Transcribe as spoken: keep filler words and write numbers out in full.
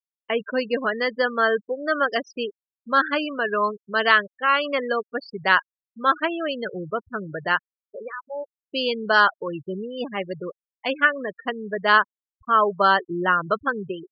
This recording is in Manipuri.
ꯑꯩꯈꯣꯏꯒꯤ ꯍꯣꯠꯅꯖꯃꯜ ꯄꯨꯝꯅꯃꯛ ꯑꯁꯤ ꯃꯍꯩ ꯃꯔꯣꯡ ꯃꯔꯥꯡ ꯀꯥꯏꯅ ꯂꯣꯛꯄꯁꯤꯗ ꯃꯍꯩ ꯑꯣꯏꯅ ꯎꯕ ꯐꯪꯕꯗ ꯀꯌꯥꯃꯨꯛ ꯄꯦꯟꯕ ꯑꯣꯏꯒꯅꯤ ꯍꯥꯏꯕꯗꯨ ꯑꯩꯍꯥꯛꯅ ꯈꯟꯕꯗ ꯐꯥꯎꯕ ꯂꯥꯝꯕ ꯐꯪꯗꯦ꯫